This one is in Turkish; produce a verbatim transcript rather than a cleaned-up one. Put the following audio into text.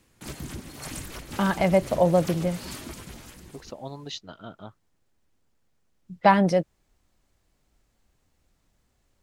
Aa, evet olabilir. Yoksa onun dışında ı-ı. Bence